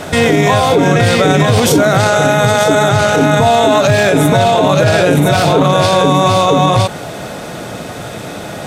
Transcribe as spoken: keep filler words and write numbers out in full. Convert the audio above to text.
خونه بنوشم با اسم مادر زهرا.